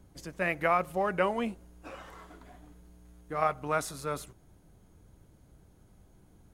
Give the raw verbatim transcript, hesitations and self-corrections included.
to thank God for, don't we? God blesses us